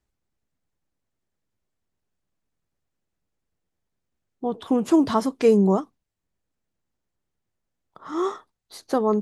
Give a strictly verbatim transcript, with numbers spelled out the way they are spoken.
어, 그럼 총 다섯 개인 거야? 진짜 많다.